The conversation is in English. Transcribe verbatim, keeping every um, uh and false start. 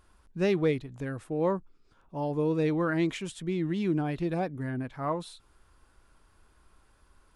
They waited, therefore, although they were anxious to be reunited at Granite House.